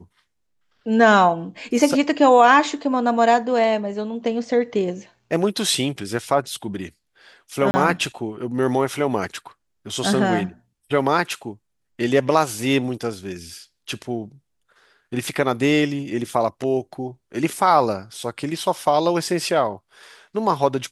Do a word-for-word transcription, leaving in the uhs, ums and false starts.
Não. E você Sa- acredita que eu acho que o meu namorado é, mas eu não tenho certeza. É muito simples, é fácil de descobrir. Ah, Fleumático, eu- meu irmão é fleumático. Eu sou sanguíneo. aham. Fleumático, ele é blasé muitas vezes. Tipo, ele fica na dele, ele fala pouco. Ele fala, só que ele só fala o essencial. Numa roda de